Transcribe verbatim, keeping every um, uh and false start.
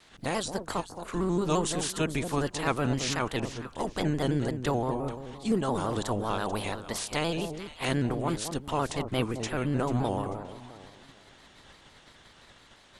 As the cock crew, those who stood before the tavern shouted, "Open then the door! You know how little while we have to stay, and once departed may return no more."